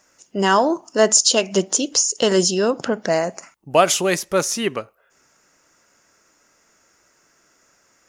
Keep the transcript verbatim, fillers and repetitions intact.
Now let's check the tips Eliseo prepared. Большое спасибо.